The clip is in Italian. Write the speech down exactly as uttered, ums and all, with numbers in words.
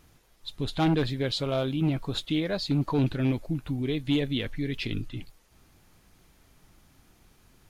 Spostandosi verso la linea costiera si incontrano culture via via più recenti.